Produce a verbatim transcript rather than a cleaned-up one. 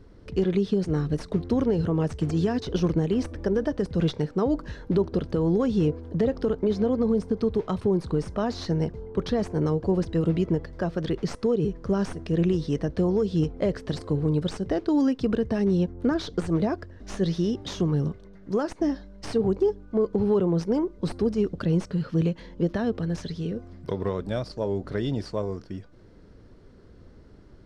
І релігієзнавець, культурний громадський діяч, журналіст, кандидат історичних наук, доктор теології, директор Міжнародного інституту Афонської спадщини, почесний науковий співробітник кафедри історії, класики, релігії та теології Екстерського університету у Великій Британії, наш земляк Сергій Шумило. Власне, сьогодні ми говоримо з ним у студії Української хвилі. Вітаю, пане Сергію. Доброго дня, слава Україні, слава Литві.